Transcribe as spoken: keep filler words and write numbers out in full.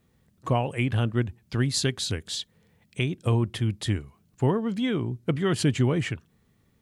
Call eight hundred, three six six, eight zero two two for a review of your situation.